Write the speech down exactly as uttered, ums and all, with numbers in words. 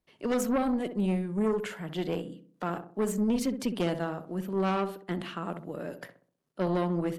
It was one that knew real tragedy, but was knitted together with love and hard work, along with